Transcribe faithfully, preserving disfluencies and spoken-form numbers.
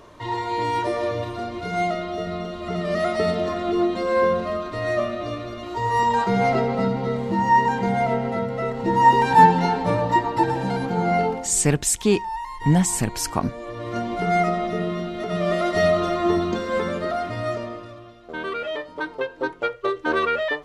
Srpski na srpskom.